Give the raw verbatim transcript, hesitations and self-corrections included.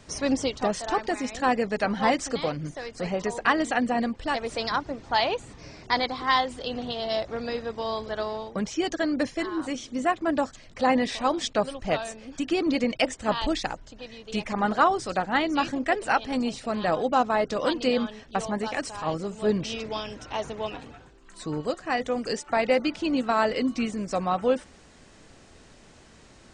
Das Top, das ich trage, wird am Hals gebunden. So hält es alles an seinem Platz. Und hier drin befinden sich, wie sagt man doch, kleine Schaumstoffpads. Die geben dir den extra Push-Up. Die kann man raus oder rein machen, ganz abhängig von der Oberweite und dem, was man sich als Frau so wünscht. Zurückhaltung ist bei der Bikini-Wahl in diesem Sommer wohl